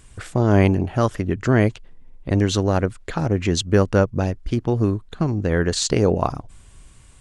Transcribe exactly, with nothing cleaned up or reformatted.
fine and healthy to drink, and there's a lot of cottages built up by people who come there to stay a while.